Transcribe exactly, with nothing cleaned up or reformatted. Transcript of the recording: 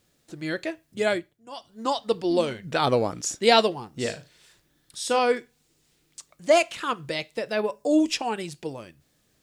America. You know, not not the balloon. The other ones. The other ones. Yeah. So that come back that they were all Chinese balloon.